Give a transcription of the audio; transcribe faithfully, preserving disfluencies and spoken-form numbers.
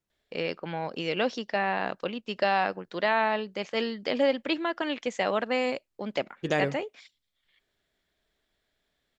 eh, como ideológica, política, cultural, desde el, desde el prisma con el que se aborde un tema, Claro. ¿cachai?